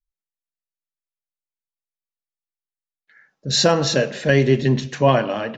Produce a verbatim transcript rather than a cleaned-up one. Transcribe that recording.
The sunset faded into twilight